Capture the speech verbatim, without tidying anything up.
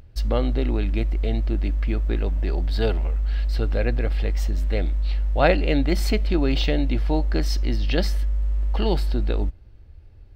bundle will get into the pupil of the observer, so the red reflects them, while in this situation the focus is just close to the observer.